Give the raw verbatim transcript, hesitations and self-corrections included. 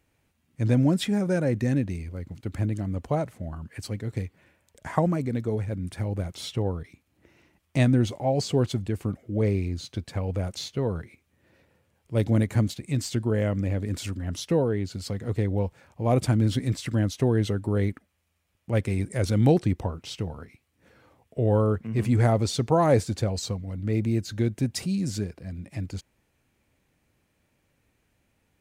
And then once you have that identity, like depending on the platform, it's like, okay, how am I going to go ahead and tell that story? And there's all sorts of different ways to tell that story. Like when it comes to Instagram, they have Instagram stories. It's like, okay, well, a lot of times Instagram stories are great, like a, as a multi-part story. Or mm-hmm. if you have a surprise to tell someone, maybe it's good to tease it and, and to